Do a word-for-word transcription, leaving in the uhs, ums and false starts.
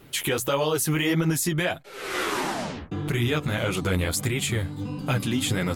Оставалось время на себя. Приятное ожидание встречи, отличное настроение.